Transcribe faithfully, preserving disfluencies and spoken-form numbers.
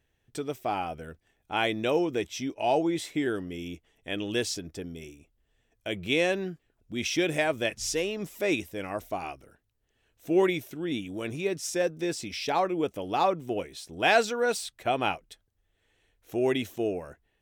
to the Father, I know that you always hear me and listen to me. Again, we should have that same faith in our Father. forty-three, when he had said this, he shouted with a loud voice, Lazarus, come out. forty-four,